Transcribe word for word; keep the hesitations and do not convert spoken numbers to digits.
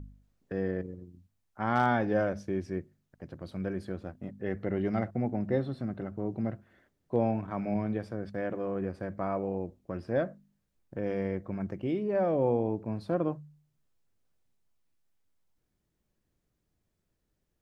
Eh, ah, ya, sí, sí. Las cachapas son deliciosas. Eh, eh, pero yo no las como con queso, sino que las puedo comer con jamón, ya sea de cerdo, ya sea de pavo, cual sea. Eh, con mantequilla o con cerdo.